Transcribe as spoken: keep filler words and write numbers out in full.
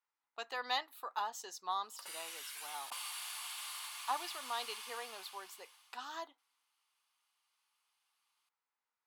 but they're meant for us as moms today as well. I was reminded hearing those words that God